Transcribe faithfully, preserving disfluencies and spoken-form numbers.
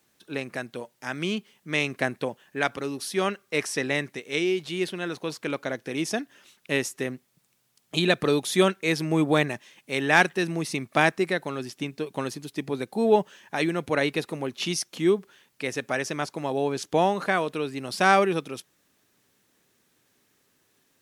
le encantó. A mí me encantó. La producción, excelente. A E G es una de las cosas que lo caracterizan. Este... Y la producción es muy buena. El arte es muy simpática con los distintos, con los distintos tipos de cubo. Hay uno por ahí que es como el Cheese Cube, que se parece más como a Bob Esponja, otros dinosaurios, otros